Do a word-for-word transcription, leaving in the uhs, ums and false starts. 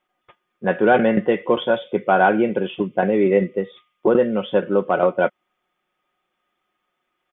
Naturalmente, cosas que para alguien resultan evidentes pueden no serlo para otra persona.